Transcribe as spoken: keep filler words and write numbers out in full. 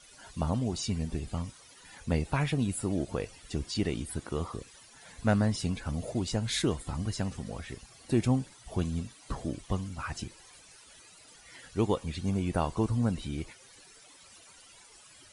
盲目信任对方，每发生一次误会就积累一次隔阂，慢慢形成互相设防的相处模式，最终婚姻土崩瓦解。如果你是因为遇到沟通问题